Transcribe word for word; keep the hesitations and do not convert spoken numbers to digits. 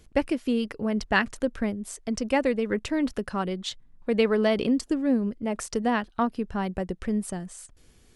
Becafigue went back to the prince, and together they returned to the cottage, where they were led into the room next to that occupied by the princess.